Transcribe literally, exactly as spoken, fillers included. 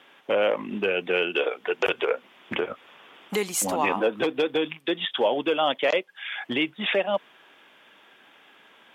euh, de, de, de, de, de, de, de l'histoire, de, de, de, de, de l'histoire ou de l'enquête, les différents